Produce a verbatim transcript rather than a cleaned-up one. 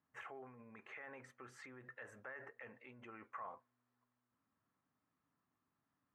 throwing mechanics perceive it as bad and injury-prone.